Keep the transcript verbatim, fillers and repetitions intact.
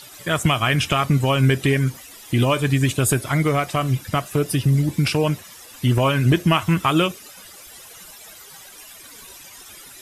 erstmal reinstarten wollen mit dem, die Leute, die sich das jetzt angehört haben, knapp vierzig Minuten schon, die wollen mitmachen, alle.